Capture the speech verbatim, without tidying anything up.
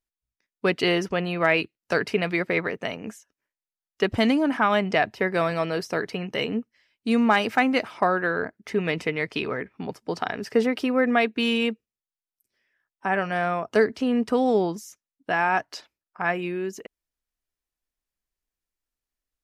which is when you write thirteen of your favorite things. Depending on how in-depth you're going on those thirteen things, you might find it harder to mention your keyword multiple times because your keyword might be, I don't know, thirteen tools that I use